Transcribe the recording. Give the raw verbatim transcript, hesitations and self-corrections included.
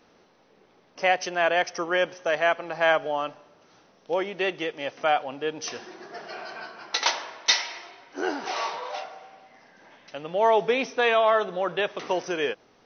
catching that extra rib if they happen to have one. Boy, you did get me a fat one, didn't you? And the more obese they are, the more difficult it is.